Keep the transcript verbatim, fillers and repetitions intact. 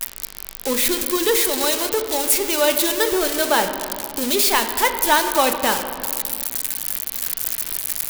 ওষুধগুলো সময় মতো পৌঁছে দেওয়ার জন্য ধন্যবাদ। তুমি সাক্ষাৎ ত্রাণকর্তা।